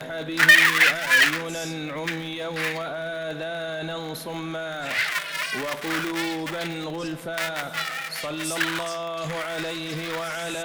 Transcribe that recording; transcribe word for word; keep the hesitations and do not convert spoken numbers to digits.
به أعينا عميا وآذانا صما وقلوبا غلفا صلى الله عليه وعلى